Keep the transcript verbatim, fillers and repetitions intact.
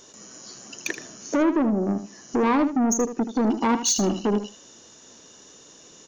Furthermore, live music became optional for the